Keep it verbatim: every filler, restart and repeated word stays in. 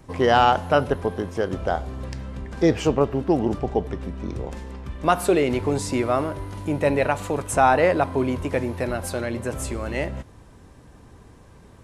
che ha tante potenzialità e soprattutto un gruppo competitivo. Mazzoleni con Sivam intende rafforzare la politica di internazionalizzazione